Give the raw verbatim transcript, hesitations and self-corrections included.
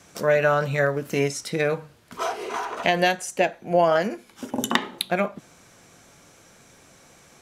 right on here with these two. And that's step one. I don't